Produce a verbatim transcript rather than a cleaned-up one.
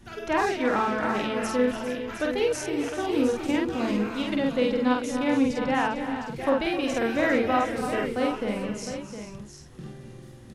Doubt, Your Honor, I answered, but they soon killed me with hand-playing, even if they did not scare me to death, for babies are very rough with their playthings.